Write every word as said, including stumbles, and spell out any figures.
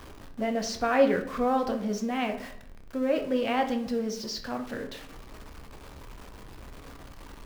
Then a spider crawled on his neck, greatly adding to his discomfort.